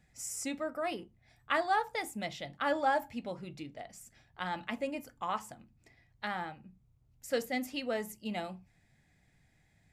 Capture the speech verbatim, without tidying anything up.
Super great. I love this mission. I love people who do this. Um, I think it's awesome. Um, so since he was, you know,